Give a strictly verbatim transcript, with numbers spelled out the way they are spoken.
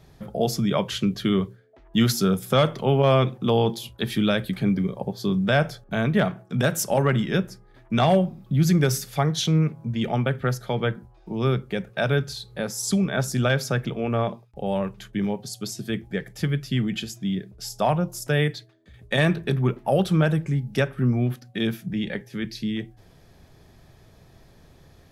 Also the option to use the third overload. If you like, you can do also that. And yeah, that's already it. Now, using this function, the onBackPress callback will get added as soon as the lifecycle owner, or to be more specific, the activity reaches the started state, and it will automatically get removed if the activity